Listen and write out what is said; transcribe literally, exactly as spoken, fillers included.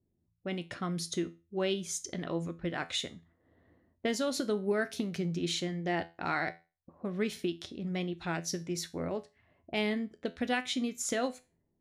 when it comes to waste and overproduction. There's also the working conditions that are horrific in many parts of this world, and the production itself